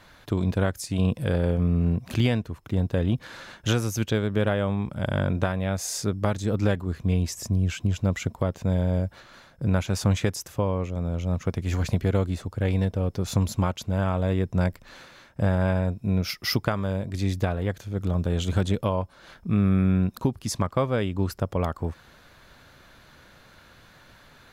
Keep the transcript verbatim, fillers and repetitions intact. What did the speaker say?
tu interakcji klientów, klienteli, że zazwyczaj wybierają dania z bardziej odległych miejsc niż, niż na przykład nasze sąsiedztwo, że, że na przykład jakieś właśnie pierogi z Ukrainy to, to są smaczne, ale jednak szukamy gdzieś dalej. Jak to wygląda, jeżeli chodzi o mm, kubki smakowe i gusta Polaków?